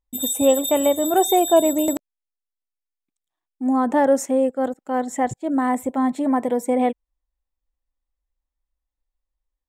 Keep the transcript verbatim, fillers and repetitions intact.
ଖୁସି ହେଇଗଲେ ଚାଲ ଏବେ ମୁଁ ରୋଷେଇ କରିବି। ମୁଁ ଅଧା ରୋଷେଇ କରି ସାରିଛି। ମା ଆସି ପହଞ୍ଚିକି ମୋତେ ରୋଷେଇରେ ହେଲ୍ପ